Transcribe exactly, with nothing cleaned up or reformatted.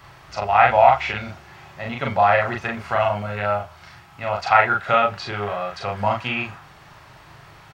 It's a live auction, and you can buy everything from a, uh, you know, a tiger cub to a, to a monkey.